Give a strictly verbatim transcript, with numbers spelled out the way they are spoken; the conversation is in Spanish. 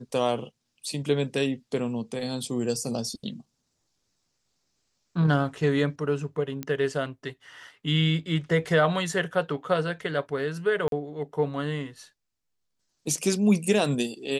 entrar simplemente ahí, pero no te dejan subir hasta la cima. No, qué bien, pero súper interesante. ¿Y, y te queda muy cerca tu casa que la puedes ver o, o cómo es? Es que es muy grande.